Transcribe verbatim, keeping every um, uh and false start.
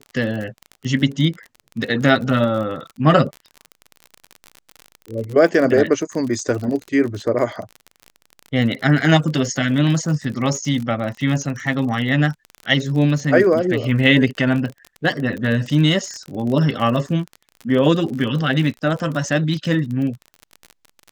جي بي تي ده ده, ده مرض. دلوقتي انا بقيت بشوفهم بيستخدموه كتير بصراحة. يعني انا انا كنت بستعمله مثلا في دراستي، ببقى في مثلا حاجه معينه عايز هو مثلا ايوه ايوه يفهمها لي الكلام ده. لا ده ده في ناس والله اعرفهم بيقعدوا بيقعدوا عليه بالثلاث اربع ساعات بيكلموه.